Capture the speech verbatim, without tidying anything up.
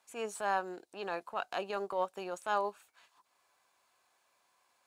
This is, um, you know, quite a young author yourself.